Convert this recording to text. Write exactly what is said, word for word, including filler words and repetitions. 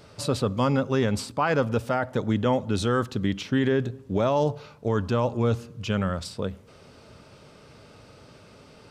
us abundantly in spite of the fact that we don't deserve to be treated well or dealt with generously.